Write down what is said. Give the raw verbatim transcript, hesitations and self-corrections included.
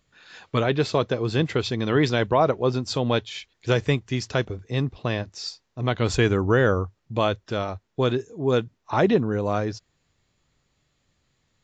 But I just thought that was interesting. And the reason I brought it wasn't so much because I think these type of implants, I'm not going to say they're rare, but uh, what what I didn't realize